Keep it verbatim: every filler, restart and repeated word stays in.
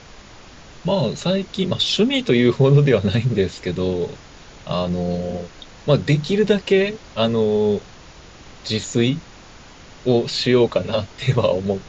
まあ、最近、まあ、趣味というほどではないんですけど、あの、まあ、できるだけ、あの、自炊をしようかなっては思っ